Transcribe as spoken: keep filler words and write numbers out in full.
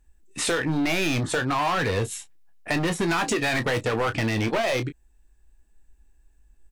certain names, certain artists, and this is not to denigrate their work in any way,